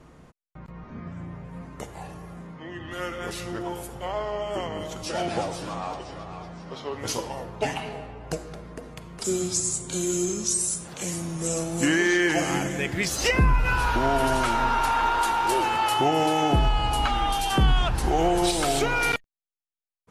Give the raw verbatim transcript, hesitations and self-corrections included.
This is another yeah. de Cristiano. Oh. Oh. Oh.